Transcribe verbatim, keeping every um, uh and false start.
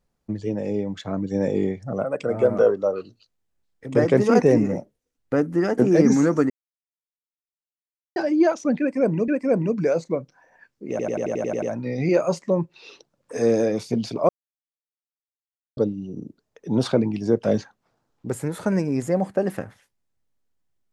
هعمل هنا ايه ومش هعمل هنا ايه. لا لا، كانت جامده قوي اه اللعبه دي. كان بقت كان في إيه تاني دلوقتي بقى؟ بقت دلوقتي الإدس. مونوبولي. هي اصلا كده كده منوب كده كده منوبلي اصلا. يعني هي اصلا آه، في ال- في الأصل النسخه الانجليزيه بتاعتها. بس النسخة الإنجليزية مختلفة.